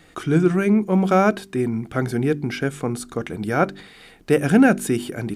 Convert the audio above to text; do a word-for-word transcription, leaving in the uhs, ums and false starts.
Clythering um Rat, den pensionierten Chef von Scotland Yard. Der erinnert sich an die